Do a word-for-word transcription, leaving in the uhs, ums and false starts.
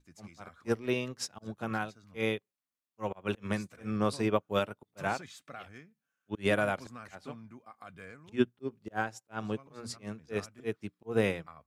compartir links a un canal que probablemente no se iba a poder recuperar. Pudiera darse el caso. YouTube ya está muy consciente de este tipo de